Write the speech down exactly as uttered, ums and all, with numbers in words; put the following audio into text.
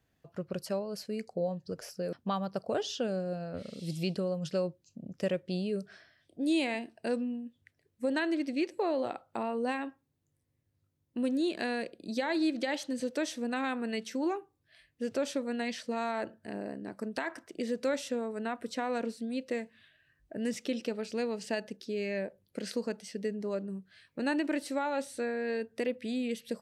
пропрацьовувала свої комплекси. Мама також відвідувала, можливо, терапію? Ні, ем, вона не відвідувала, але мені, е, я їй вдячна за те, що вона мене чула, за те, що вона йшла е, на контакт, і за те, що вона почала розуміти, наскільки важливо все-таки прислухатись один до одного. Вона не працювала з терапією, з психологією,